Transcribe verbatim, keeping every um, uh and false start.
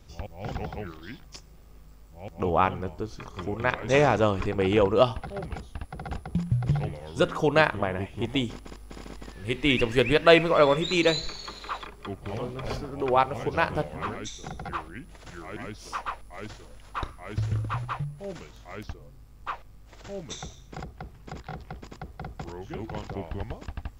Đồ ăn nó khốn nạn thế à? Rồi thì mày hiểu nữa. Rất khốn nạn mày này. Hitty Hitty trong truyền thuyết đây mới gọi là con Hitty đây. Đồ ăn nó khốn nạn thật.